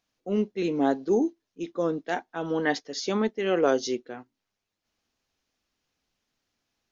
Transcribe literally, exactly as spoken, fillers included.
un clima dur i compta amb una estació meteorològica.